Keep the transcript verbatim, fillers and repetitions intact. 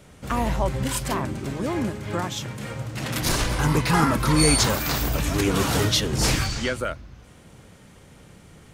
I hope this time you will not brush it. And become a creator of real adventures. Yes, sir.